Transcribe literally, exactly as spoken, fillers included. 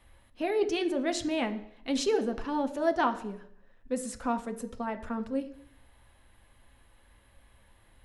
Harry Deane's a rich man, and she was a Pell of Philadelphia, Missus Crawford supplied promptly.